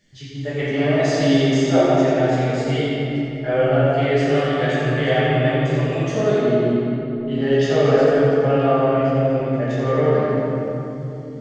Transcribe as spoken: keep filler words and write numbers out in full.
chiquita que tiene, sí, sí la funciona, sí que sí. La verdad que es una aplicación que a mí me gustó mucho y, y de hecho la estoy ocupando ahora mismo con mi cachorro.